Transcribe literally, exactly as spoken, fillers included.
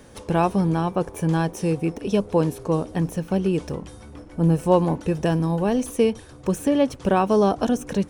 право на вакцинацію від японського енцефаліту. У новому Південному Уельсі посилять правила розкриття